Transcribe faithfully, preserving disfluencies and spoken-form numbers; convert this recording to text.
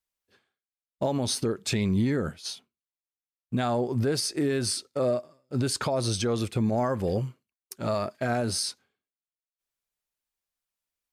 almost thirteen years. Now, this is uh, this causes Joseph to marvel uh, as